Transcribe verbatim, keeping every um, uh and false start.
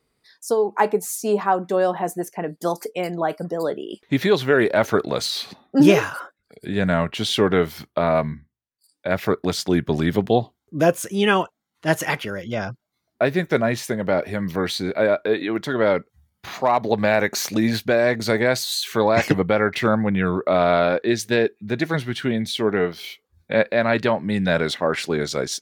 So I could see how Doyle has this kind of built-in likability. He feels very effortless. Mm-hmm. Yeah. You know, just sort of um, effortlessly believable. That's, you know, that's accurate. Yeah. I think the nice thing about him versus, uh, you would talk about problematic sleazebags, I guess, for lack of a better term, when you're, uh, is that the difference between sort of, and I don't mean that as harshly as I,